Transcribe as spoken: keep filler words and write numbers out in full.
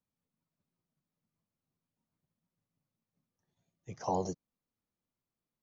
They called it